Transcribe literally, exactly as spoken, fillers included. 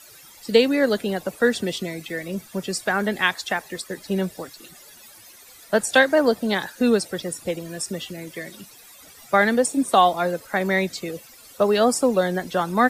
Today we are looking at the first missionary journey, which is found in Acts chapters thirteen and fourteen. Let's start by looking at who is participating in this missionary journey. Barnabas and Saul are the primary two, but we also learn that John Mark